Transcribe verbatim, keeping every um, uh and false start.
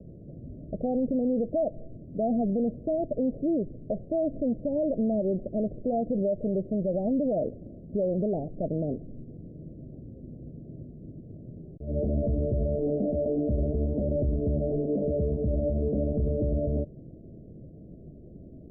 According to many reports, there has been a sharp increase of forced and child marriage and exploited work conditions around the world during the last seven months.